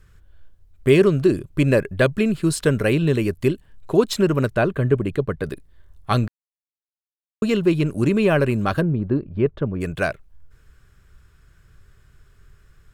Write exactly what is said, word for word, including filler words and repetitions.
பேருந்து பின்னர் Dublin Houston ரயில் நிலையத்தில் கோச் நிறுவனத்தால் கண்டுபிடிக்கப்பட்டது, அங்கு அவர் ரயில்வேயின் உரிமையாளரின் மகன் மீது ஏற்ற முயன்றார்.